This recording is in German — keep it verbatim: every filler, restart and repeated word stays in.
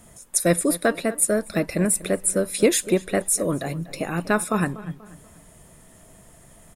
Zwei Fußballplätze, drei Tennisplätze, vier Spielplätze und ein Theater vorhanden.